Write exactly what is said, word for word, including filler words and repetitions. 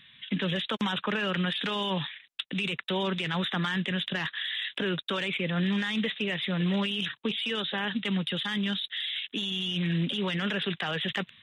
Entonces Tomás Corredor, nuestro director, Diana Bustamante, nuestra productora, hicieron una investigación muy juiciosa de muchos años y, y bueno, el resultado es esta